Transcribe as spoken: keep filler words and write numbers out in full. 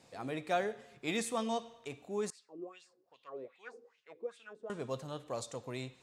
আমেৰিকাৰ এৰিছৱাঙক একৈশ ঊনৈশ সোতৰ একৈশ একৈশ চনৰ ব্যৱধানত পৰাস্ত কৰি